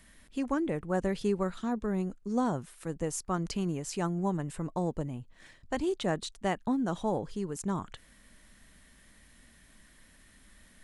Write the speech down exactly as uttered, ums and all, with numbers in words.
He wondered whether he were harboring love for this spontaneous young woman from Albany, but he judged that on the whole he was not.